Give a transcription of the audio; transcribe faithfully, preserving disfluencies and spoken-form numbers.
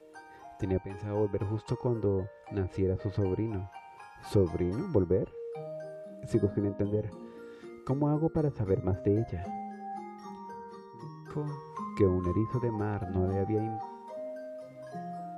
Tenía pensado volver justo cuando naciera su sobrino. ¿Sobrino? ¿Volver? Sigo sin entender. ¿Cómo hago para saber más de ella? Dijo que un erizo de mar no le había